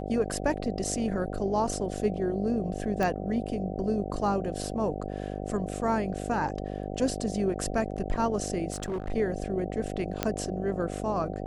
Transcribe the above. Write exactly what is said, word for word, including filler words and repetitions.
You expected to see her colossal figure loom through that reeking blue cloud of smoke from frying fat, just as you expect the Palisades to appear through a drifting Hudson River fog.